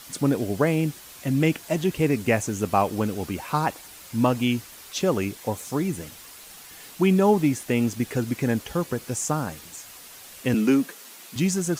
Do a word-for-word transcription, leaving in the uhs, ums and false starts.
It's when it will rain, and make educated guesses about when it will be hot, muggy, chilly, or freezing. We know these things because we can interpret the signs. In Luke, Jesus explains